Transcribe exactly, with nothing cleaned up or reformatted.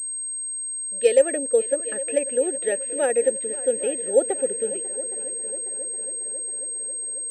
గెలవడం కోసం అథ్లెట్లు డ్రగ్స్ వాడటం చూస్తుంటే రోత పుడుతుంది.